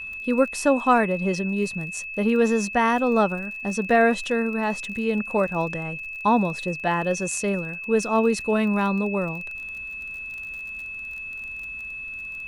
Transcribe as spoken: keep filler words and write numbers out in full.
He worked so hard at his amusements that he was as bad a lover as a barrister who has to be in court all day, almost as bad as a sailor who is always going round the world.